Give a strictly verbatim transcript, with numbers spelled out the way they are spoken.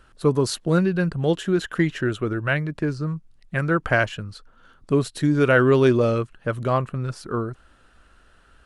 So those splendid and tumultuous creatures with their magnetism and their passions, those two that I really loved, have gone from this earth.